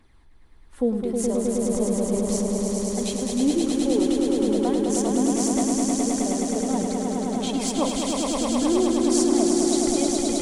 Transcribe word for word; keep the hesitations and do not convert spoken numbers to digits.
formed itself in her lips, and she was moving forward when the man suddenly stepped into the glare of the light, and she stopped, and no one was silent, which appeared to